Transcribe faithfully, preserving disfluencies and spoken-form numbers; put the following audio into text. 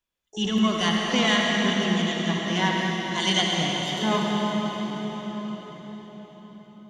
Irungo gazteak, berdinen elkarteak, kaleratzea eskau.